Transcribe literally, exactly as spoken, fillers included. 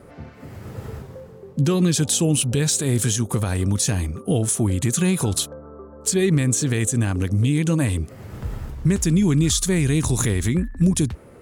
Dan is het soms best even zoeken waar je moet zijn of hoe je dit regelt. Twee mensen weten namelijk meer dan één. Met de nieuwe N I S twee regelgeving moet het